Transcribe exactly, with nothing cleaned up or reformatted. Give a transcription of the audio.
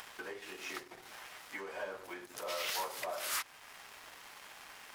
relationship you have with uh, God Father.